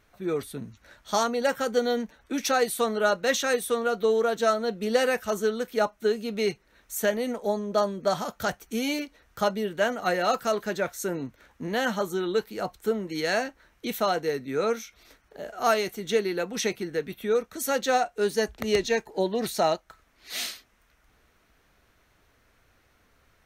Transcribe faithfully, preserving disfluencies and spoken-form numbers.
yapıyorsun. Hamile kadının üç ay sonra, beş ay sonra doğuracağını bilerek hazırlık yaptığı gibi senin ondan daha kat'i kabirden ayağa kalkacaksın. Ne hazırlık yaptın diye ifade ediyor. E, ayeti celile bu şekilde bitiyor. Kısaca özetleyecek olursak,